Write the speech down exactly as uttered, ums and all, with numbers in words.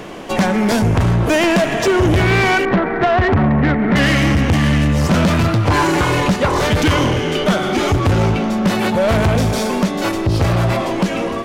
And they let you hear today you need some. Yes, you do.